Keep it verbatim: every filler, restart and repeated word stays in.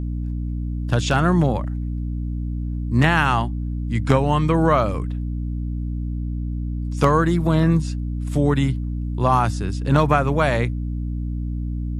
touchdown or more. Now you go on the road. thirty wins, forty losses. And oh, by the way,